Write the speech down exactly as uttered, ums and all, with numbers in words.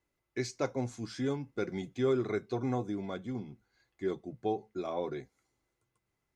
Esta confusión permitió el retorno de Humayun, que ocupó Lahore.